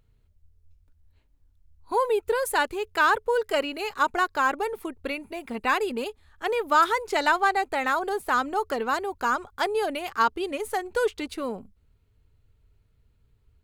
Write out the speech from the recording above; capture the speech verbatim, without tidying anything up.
હું મિત્રો સાથે કારપૂલ કરીને આપણા કાર્બન ફૂટપ્રિન્ટને ઘટાડીને અને વાહન ચલાવવાના તણાવનો સામનો કરવાનું કામ અન્યોને આપીને સંતુષ્ટ છું.